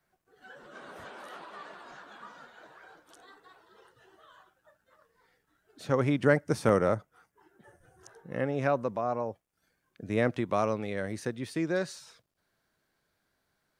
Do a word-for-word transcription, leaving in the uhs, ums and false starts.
So he drank the soda, and he held the bottle, the empty bottle in the air. He said, "You see this?